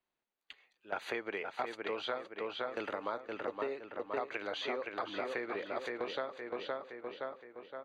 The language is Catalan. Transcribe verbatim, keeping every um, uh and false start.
La febre aftosa del ramat, el ramat, el ramat, cap relació amb la febre aftosa.